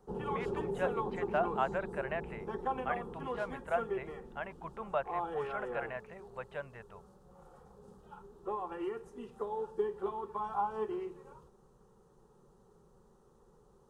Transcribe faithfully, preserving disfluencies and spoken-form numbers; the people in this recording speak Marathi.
मी तुमच्या इच्छेचा आदर करण्याचे आणि तुमच्या मित्रांचे आणि कुटुंबाचे पोषण करण्याचे वचन देतो.